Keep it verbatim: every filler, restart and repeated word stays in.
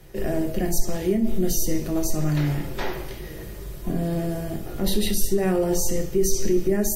Транспарентность голосования. Осуществлялась беспрепятственно.